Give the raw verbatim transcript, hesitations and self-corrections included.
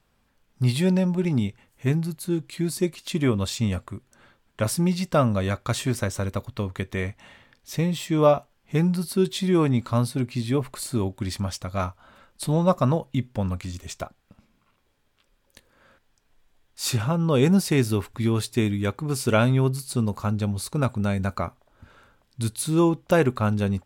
にじゅうねんぶりに片頭痛急性期治療の新薬ラスミジタンが薬価収載されたことを受けて、先週は片頭痛治療に関する記事を複数お送りしましたが、その中のいっぽんの記事でした。市販のエヌセイズを服用している薬物乱用頭痛の患者も少なくない中、頭痛を訴える患者に